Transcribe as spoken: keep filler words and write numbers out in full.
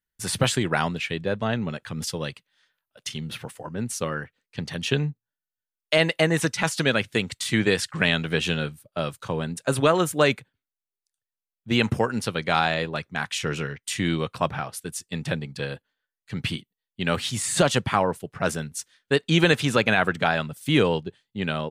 especially around the trade deadline when it comes to like a team's performance or contention. And and it's a testament, I think, to this grand vision of of Cohen's, as well as like the importance of a guy like Max Scherzer to a clubhouse that's intending to compete. You know, he's such a powerful presence that even if he's like an average guy on the field, you know,